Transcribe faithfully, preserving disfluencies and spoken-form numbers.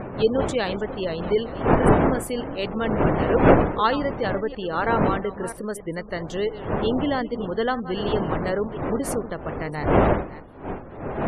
எண்ணூற்றி ஐம்பத்தி ஐந்தில் கிறிஸ்துமஸில் எட்மண்ட் மன்னரும், ஆயிரத்தி அறுபத்தி ஆறாம் ஆண்டு கிறிஸ்துமஸ் தினத்தன்று இங்கிலாந்தின் முதலாம் வில்லியம் மன்னரும் முடிசூட்டப்பட்டனர்.